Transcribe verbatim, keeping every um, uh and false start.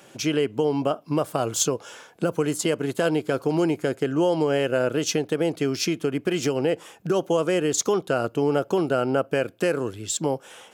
gilet bomba ma falso. La polizia britannica comunica che l'uomo era recentemente uscito di prigione dopo aver scontato una condanna per terrorismo.